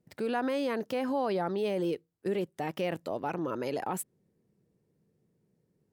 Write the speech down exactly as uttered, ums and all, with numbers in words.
Kyllä meidän keho ja mieli yrittää kertoa varmaan meille asioita.